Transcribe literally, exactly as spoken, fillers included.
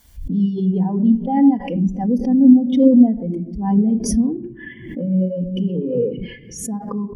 Y ahorita la que me está gustando mucho es la de Twilight Zone, eh, que sacó